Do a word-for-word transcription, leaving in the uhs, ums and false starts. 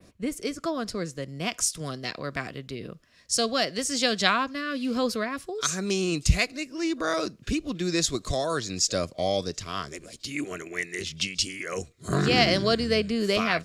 This is going towards the next one that we're about to do. So what? This is your job now? You host raffles? I mean, technically, bro, people do this with cars and stuff all the time. They be like, do you want to win this G T O? Yeah, and what do they do? They Five have